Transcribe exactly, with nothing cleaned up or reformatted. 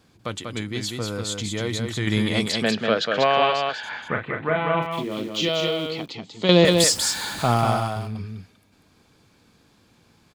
budget, budget movies, movies for, for studios, including, including X-Men, X-Men First, First Class, Wreck-It Ralph, G I. Joe, Captain Phillips, um,